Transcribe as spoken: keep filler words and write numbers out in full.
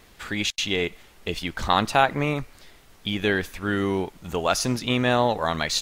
appreciate if you contact me either through the lessons email or on my